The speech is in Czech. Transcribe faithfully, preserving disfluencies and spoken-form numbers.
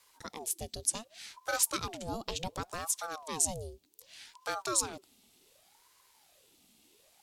pro instituce trestá od dvou až do patnácti let vězení. Tento zákon